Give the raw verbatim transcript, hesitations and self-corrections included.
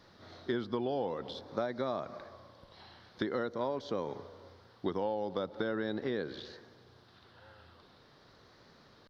is the Lord's, thy God, the earth also, with all that therein is.